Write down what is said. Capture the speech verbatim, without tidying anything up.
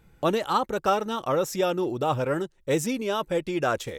અને આ પ્રકારના અળસિયાનું ઉદાહરણ એઝિનીયા ફેટીડા છે.